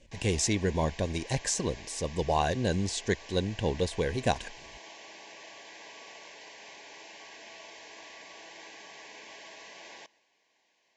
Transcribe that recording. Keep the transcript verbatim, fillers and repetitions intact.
Casey remarked on the excellence of the wine, and Strickland told us where he got it.